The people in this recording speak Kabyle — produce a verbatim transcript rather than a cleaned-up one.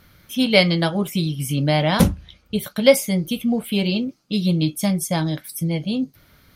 Tilan-nneɣ ur tegzim ara i teqlasent i tmufirin igenni d tansa iɣef ttnadint.